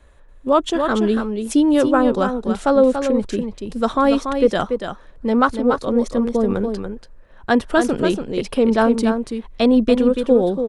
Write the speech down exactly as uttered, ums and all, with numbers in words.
Roger, Roger Hamley, Hamley, Senior, Senior Wrangler, Wrangler and Fellow of Trinity, Trinity, to the highest, the highest bidder, bidder, no matter no what, what on this employment, employment. And presently, and presently it came, it down, came to down to any bidder, any bidder at all.